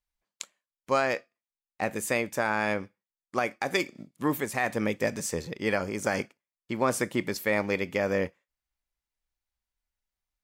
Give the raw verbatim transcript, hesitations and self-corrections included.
But at the same time, like, I think Rufus had to make that decision. You know, he's like, he wants to keep his family together.